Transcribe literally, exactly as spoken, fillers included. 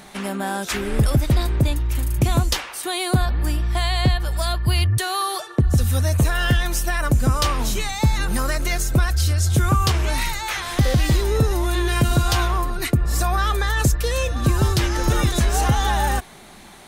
Think about you. Know that nothing can come between what we have and what we do. So for the times that I'm gone, yeah, know that this much is true. Yeah. Baby, you are not alone, so I'm asking you. Think about the time.